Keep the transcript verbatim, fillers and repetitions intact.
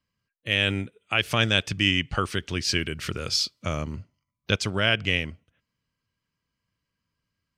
And I find that to be perfectly suited for this. Um, that's a rad game.